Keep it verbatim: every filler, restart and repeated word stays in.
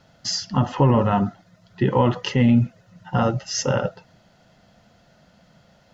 and follow them, the old king had said.